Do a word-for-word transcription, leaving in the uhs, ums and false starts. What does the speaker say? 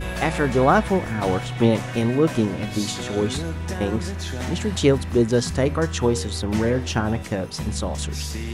After a delightful hour spent in looking at these choice things, Mister Childs bids us take our choice of some rare china cups and saucers.